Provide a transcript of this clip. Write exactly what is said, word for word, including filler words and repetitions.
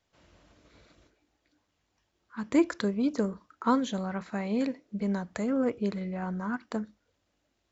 а ты кто видел анжела рафаэль бенателло или леонардо